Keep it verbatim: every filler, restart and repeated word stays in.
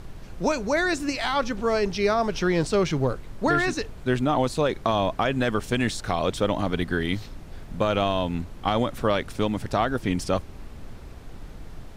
What, where is the algebra and geometry and social work? Where there's, is it? There's not. What's like, uh, I never finished college, so I don't have a degree. But um, I went for like film and photography and stuff.